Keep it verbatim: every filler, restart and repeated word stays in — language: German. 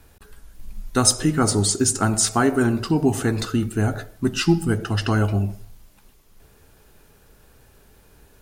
Das Pegasus ist ein Zweiwellen-Turbofan-Triebwerk mit Schubvektorsteuerung.